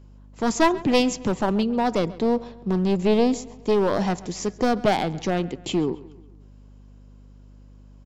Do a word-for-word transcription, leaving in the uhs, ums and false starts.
For some planes performing more than two maneuvers, they will have to circle back and join the queue.